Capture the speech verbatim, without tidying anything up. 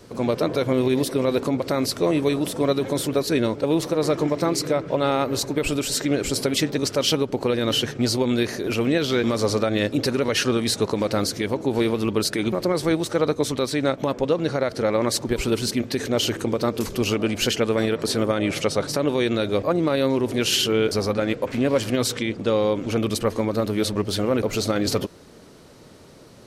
O kombatantach mamy Wojewódzką Radę Kombatancką i Wojewódzką Radę Konsultacyjną. Ta Wojewódzka Rada Kombatancka, ona skupia przede wszystkim przedstawicieli tego starszego pokolenia naszych niezłomnych żołnierzy. Ma za zadanie integrować środowisko kombatanckie wokół wojewody lubelskiego. Natomiast Wojewódzka Rada Konsultacyjna ma podobny charakter, ale ona skupia przede wszystkim tych naszych kombatantów, którzy byli prześladowani i represjonowani już w czasach stanu wojennego. Oni mają również za zadanie opiniować wnioski do Urzędu do Spraw Kombatantów i Osób Represjonowanych o przyznanie statusu.